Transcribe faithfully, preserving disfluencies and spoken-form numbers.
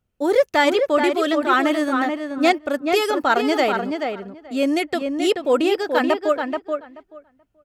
ഒരു തരി പൊടി പോലും കാണരുതെന്ന് ഞാൻ പ്രത്യേകം പറഞ്ഞതായിരുന്നു. എന്നിട്ടും ഈ പൊടിയൊക്കെ കണ്ടപ്പോൾ